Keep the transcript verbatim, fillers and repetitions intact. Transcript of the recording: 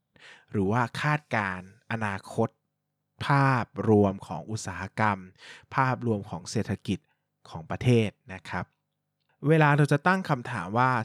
หรือว่าคาดการณ์อนาคตภาพรวมของอุตสาหกรรมภาพรวมของเศรษฐกิจของประเทศนะครับเวลาเราจะตั้งคำถามว่า